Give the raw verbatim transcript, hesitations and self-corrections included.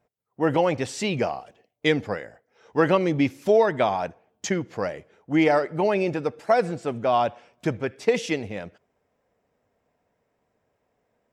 We're going to see God in prayer. We're coming before God to pray. We are going into the presence of God to petition Him.